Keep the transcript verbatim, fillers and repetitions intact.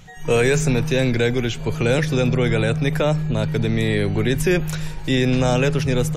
Uh, jaz sem Etienne Gregorič Pohljen, študent drugega letnika na Akademiji v Gorici in na letošnji razstavi